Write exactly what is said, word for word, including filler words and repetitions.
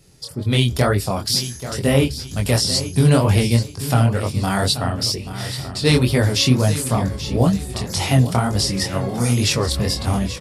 With me, Gary Fox. Today, my guest is Una O'Hagan, the founder of Mars Pharmacy. Today we hear how she went from one to ten pharmacies in a really short space of time.